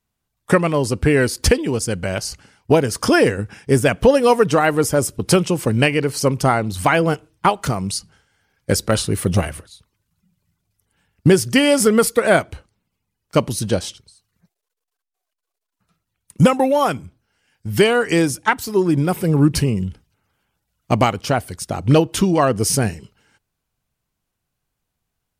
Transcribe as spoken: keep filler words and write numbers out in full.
Criminals appears tenuous at best. What is clear is that pulling over drivers has potential for negative, sometimes violent outcomes, especially for drivers. Miz Diaz and Mister Epp, couple suggestions. Number one, there is absolutely nothing routine about a traffic stop. No two are the same.